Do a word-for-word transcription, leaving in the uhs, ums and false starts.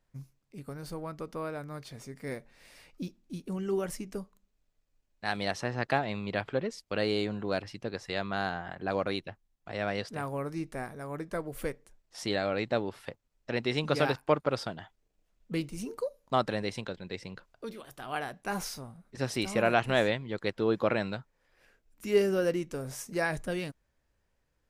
Y con eso aguanto toda la noche, así que... ¿Y, y un lugarcito? Ah, mira, ¿sabes acá en Miraflores? Por ahí hay un lugarcito que se llama La Gordita. Vaya, vaya La usted. gordita, la gordita buffet. Sí, La Gordita Buffet. Treinta y cinco soles Ya. por persona. ¿Veinticinco? No, treinta y cinco, treinta y cinco. Oye, está baratazo. Eso sí, Está cierra a las baratazo. nueve, yo que tú voy corriendo. Diez dolaritos, ya está bien.